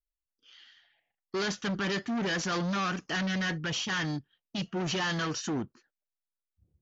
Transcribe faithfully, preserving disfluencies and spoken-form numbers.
Les temperatures al nord han anat baixant i pujant al sud.